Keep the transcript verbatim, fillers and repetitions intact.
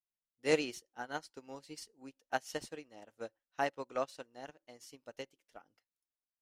There is anastomosis with accessory nerve, hypoglossal nerve and sympathetic trunk.